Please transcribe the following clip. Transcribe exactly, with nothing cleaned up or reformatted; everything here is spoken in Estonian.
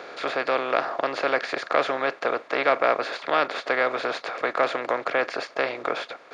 otsuseid olla, on selleks siis kasum ettevõtte igapäevasest majandustegevusest või kasum konkreetsest tehingust.